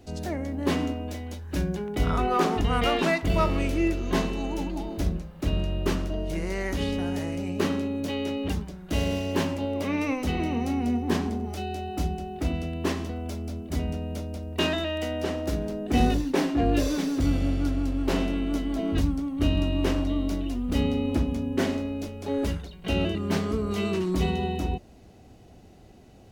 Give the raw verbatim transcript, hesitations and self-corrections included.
turning. I'm gonna run away from you. Yes, I am. Mm-hmm.